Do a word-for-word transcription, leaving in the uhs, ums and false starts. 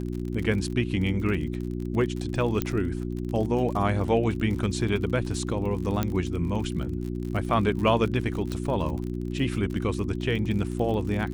again speaking in Greek, which, to tell the truth, although I have always been considered a better scholar of the language than most men, I found it rather difficult to follow, chiefly because of the change in the fall of the accent.